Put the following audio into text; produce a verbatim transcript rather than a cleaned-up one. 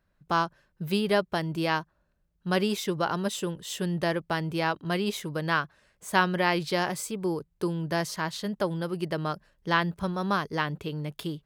ꯚꯤꯔꯥ ꯄꯥꯟꯗ꯭ꯌ ꯃꯔꯤꯁꯨꯕ ꯑꯃꯁꯨꯡ ꯁꯨꯟꯗꯔ ꯄꯥꯟꯗ꯭ꯌ ꯃꯔꯤꯁꯨꯕꯅ ꯁꯥꯝꯔꯥꯖ꯭ꯌ ꯑꯁꯤꯕꯨ ꯇꯨꯡꯗ ꯁꯥꯁꯟ ꯇꯧꯅꯕꯒꯤꯗꯃꯛ ꯂꯥꯟꯐꯝ ꯑꯃ ꯂꯥꯟꯊꯦꯡꯅꯈꯤ꯫